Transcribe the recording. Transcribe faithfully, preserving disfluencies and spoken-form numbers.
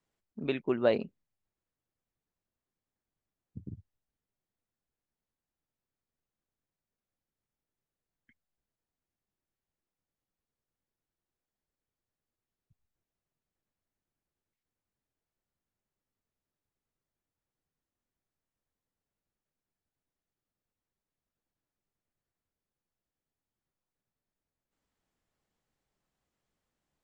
बिल्कुल भाई।